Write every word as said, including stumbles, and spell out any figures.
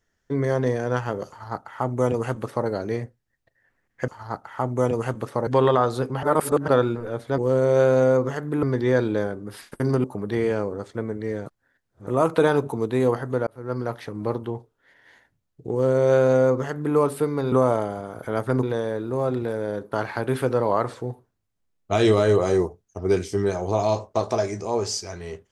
فيلم يعني انا حاب- ح- حابه يعني بحب اتفرج عليه. ح- حابه يعني بحب اتفرج والله العظيم بحب اعرف اكتر الافلام، وبحب الافلام اللي هي الفيلم الكوميديه والافلام اللي هي الاكتر يعني الكوميديه، وبحب الافلام الاكشن برضو. وبحب اللي هو الفيلم اللي هو الافلام اللي هو ال- بتاع الحريفه ده لو عارفه. ايوه ايوه ايوه، هو ده الفيلم هو طلع طلع طلع جديد اه، بس يعني